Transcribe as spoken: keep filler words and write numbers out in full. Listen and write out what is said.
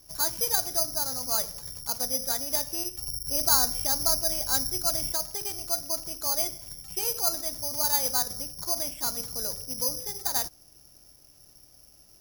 ফাঁসির আবেদন জানানো হয়। আপনাদের জানিয়ে রাখি, এবার শ্যামবাজারে আরজি কলেজ সব থেকে নিকটবর্তী কলেজ, সেই কলেজের পড়ুয়ারা এবার বিক্ষোভে সামিল হলো। কি বলছেন তারা?